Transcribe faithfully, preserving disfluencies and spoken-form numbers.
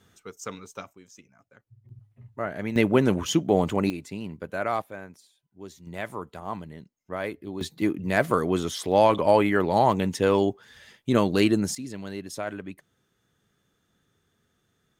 with some of the stuff we've seen out there. Right. I mean, they win the Super Bowl in twenty eighteen, but that offense was never dominant, right? It was it, never. It was a slog all year long until, you know, late in the season when they decided to be